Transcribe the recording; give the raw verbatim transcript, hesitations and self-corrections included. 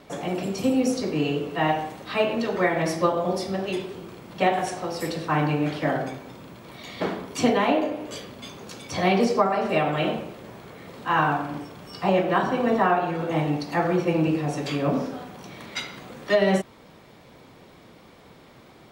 and continues to be that heightened awareness will ultimately get us closer to finding a cure. Tonight, tonight is for my family. Um, I am nothing without you and everything because of you. The